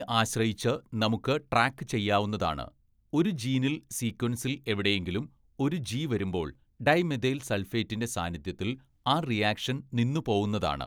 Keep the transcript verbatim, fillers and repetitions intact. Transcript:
ആശ്രയിച്ച് നമുക്ക് ട്രാക്ക് ചെയ്യാവുന്നതാണ്. ഒരു ജീനിൽ സീക്വൻസിൽ എവിടെയെങ്കിലും ഒരു ജി വരുമ്പോൾ ഡൈമെഥൈൽ സൾഫേറ്റിന്റെ സാന്നിധ്യത്തിൽ ആ റിയാക്ഷൻ നിന്നുപോവുന്നതാണ്.